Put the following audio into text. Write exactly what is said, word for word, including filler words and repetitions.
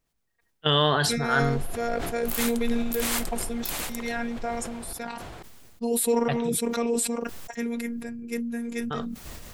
اه اسمع آه، عنه. ف- فبيني وبين ال- الفصل مش كتير يعني، بتاع مثلا نص ساعة. الأقصر اكيد. الأقصر كالأقصر حلوة جدا جدا اه. جدا.